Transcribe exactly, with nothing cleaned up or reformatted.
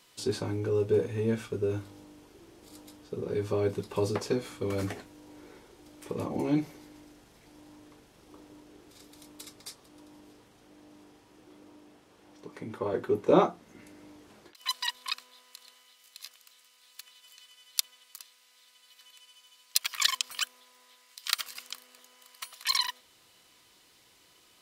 This angle a bit here for the so that I avoid the positive for when I put that one in. Looking quite good, that.